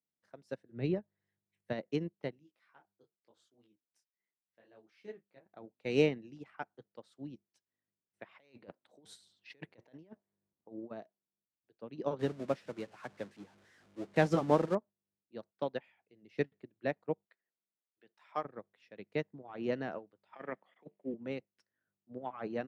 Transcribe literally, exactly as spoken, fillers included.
خمسة في المِيّة فأنت ليك حق التصويت، فلو شركة أو كيان ليه حق التصويت في حاجة تخُص شركة تانية، هو بطريقة غير مباشرة بيتحكّم فيها، وكذا مرّة يتضح إن شركة BlackRock بتحرّك شركات معيّنة أو بتحرّك حكومات معيّنة